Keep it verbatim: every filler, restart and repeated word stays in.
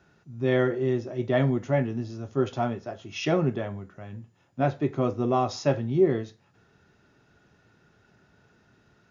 there is a downward trend, and this is the first time it's actually shown a downward trend. And that's because the last seven years